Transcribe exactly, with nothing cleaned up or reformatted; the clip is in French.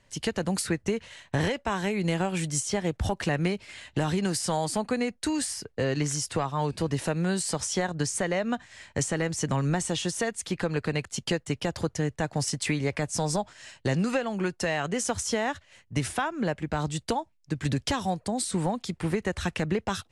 Ticket a donc souhaité réparer une erreur judiciaire et proclamer leur innocence. On connaît tous euh, les histoires hein, autour des fameuses sorcières de Salem. Salem, c'est dans le Massachusetts, qui, comme le Connecticut et quatre autres États constitués il y a quatre cents ans, la Nouvelle-Angleterre. Des sorcières, des femmes la plupart du temps, de plus de quarante ans souvent, qui pouvaient être accablées par